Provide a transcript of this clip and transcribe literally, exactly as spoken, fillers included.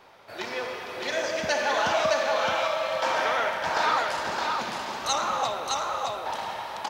Leave me alone. Get us, get the hell out, get the hell out. Sure, sure. Oh, oh.